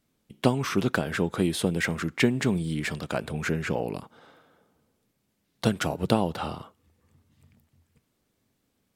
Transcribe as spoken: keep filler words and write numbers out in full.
当时的感受可以算得上是真正意义上的感同身受了，但找不到他，